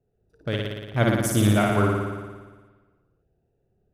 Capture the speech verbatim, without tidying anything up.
Like, haven't seen that word